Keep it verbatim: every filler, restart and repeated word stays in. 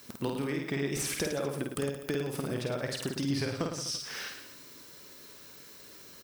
Lodewijk, kun je iets vertellen over de PrEP-pil vanuit jouw expertise als